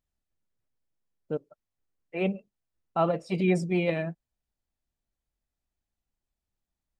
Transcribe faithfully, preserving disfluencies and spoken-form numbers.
तो लेकिन अब अच्छी चीज भी है।